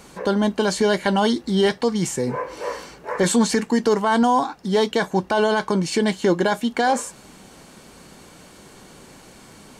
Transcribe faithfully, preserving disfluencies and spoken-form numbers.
actualmente la ciudad de Hanoi, y esto dice: es un circuito urbano y hay que ajustarlo a las condiciones geográficas